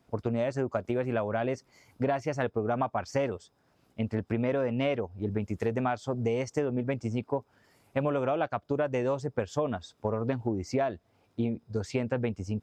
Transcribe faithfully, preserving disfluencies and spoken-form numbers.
oportunidades educativas y laborales gracias al programa Parceros. Entre el primero de enero y el veintitrés de marzo de este dos mil veinticinco hemos logrado la captura de doce personas por orden judicial y doscientas veinticinco